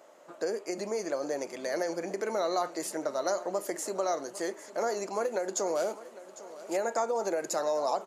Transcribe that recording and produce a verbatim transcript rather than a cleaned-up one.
எதுவுமே இதில் வந்து எனக்கு இல்லை. ஏன்னா இவங்க ரெண்டு பேருமே நல்ல ஆர்டிஸ்ட்ன்றதால ரொம்ப ஃப்ளெக்சிபிளாக இருந்துச்சு. ஏன்னா இதுக்கு முன்னாடி நடித்தவங்க எனக்காக வந்து நடித்தாங்க. அவங்க